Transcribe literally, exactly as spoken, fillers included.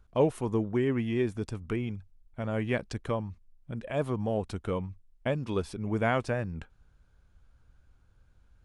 Oh, for the weary years that have been, and are yet to come, and ever more to come, endless and without end!